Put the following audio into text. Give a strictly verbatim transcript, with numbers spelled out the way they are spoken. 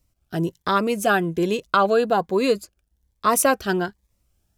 आनी आमी जाण्टेली आवय बापूयच आसात हांगां.